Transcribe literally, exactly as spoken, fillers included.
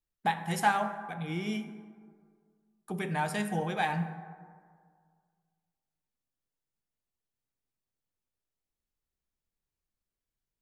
Bạn thấy sao? Bạn nghĩ công việc nào sẽ phù hợp với bạn?